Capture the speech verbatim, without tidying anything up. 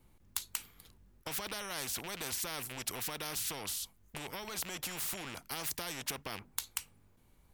Ofada rice wey dem serve with ofada sauce go always make you full after you chop am.